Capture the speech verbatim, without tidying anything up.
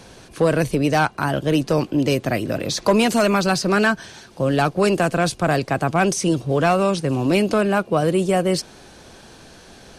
fue recibida al grito de traidores. Comienza además la semana con la cuenta atrás para el catapán sin jurados, de momento en la cuadrilla de